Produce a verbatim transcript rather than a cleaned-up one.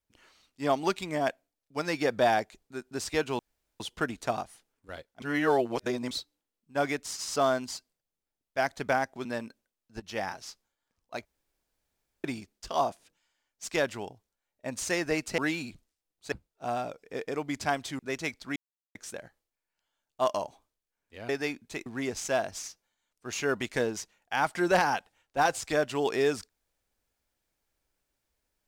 you know, I'm looking at when they get back, the, the schedule is pretty tough. Right. Three-year-old, what they names Nuggets, Suns, back-to-back, and then the Jazz. Like, pretty tough schedule. And say they take three, say, uh, it, it'll be time to, they take three picks there. Uh-oh. Yeah. They, they t- reassess for sure, because after that, that schedule is